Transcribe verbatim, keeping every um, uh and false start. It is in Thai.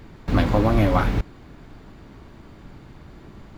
หมายความว่าไงวะ